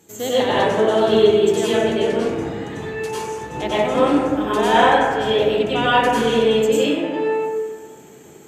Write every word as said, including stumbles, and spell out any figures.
গাছগুলো দিয়ে দিয়েছি আমি দেখুন। এখন আমরা যে একটি পাট দিয়ে নিয়েছি